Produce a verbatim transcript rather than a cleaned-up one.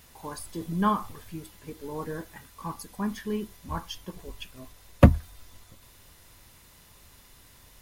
of course, did not refuse the papal order and consequently marched to Portugal.